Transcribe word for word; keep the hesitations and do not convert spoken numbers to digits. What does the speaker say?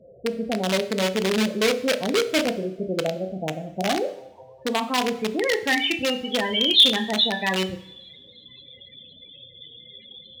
සුද්ධ සමාලෝචනයේ ලෝකයේ අනිත් පැතිරිච්ච පිළිබඳව කතා බහ කරන්නේ. සමහරවිට සිටින ප්‍රශ්න ප්‍රතිජානයේ ශ්‍රී ලංකා ශාඛාවේ